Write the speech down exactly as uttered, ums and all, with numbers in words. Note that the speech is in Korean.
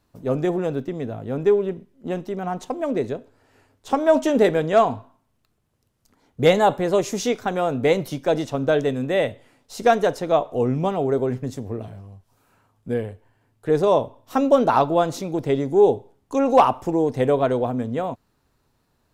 연대훈련도 뜁니다. 연대훈련 뛰면 한 천 명 되죠. 천 명쯤 되면요. 맨 앞에서 휴식하면 맨 뒤까지 전달되는데 시간 자체가 얼마나 오래 걸리는지 몰라요. 네. 그래서 한 번 낙오한 친구 데리고 끌고 앞으로 데려가려고 하면요.